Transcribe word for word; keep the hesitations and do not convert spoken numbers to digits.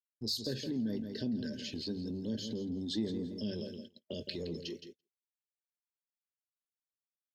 The specially made Kumdash is in the National Museum of Island Archaeology.